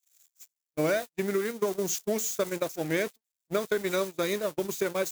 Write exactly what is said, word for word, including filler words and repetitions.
não é? Diminuímos alguns custos também da Fomento, não terminamos ainda, vamos ser mais